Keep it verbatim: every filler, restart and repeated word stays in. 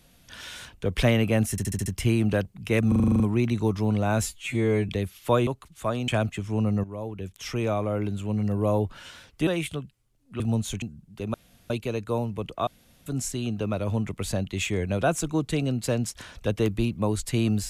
They're playing against the team that gave them a really good run last year. They've five fine championship run in a row. They've three All Irelands run in a row. The national Munster, they might, might get it going, but I haven't seen them at one hundred percent this year. Now that's a good thing in the sense that they beat most teams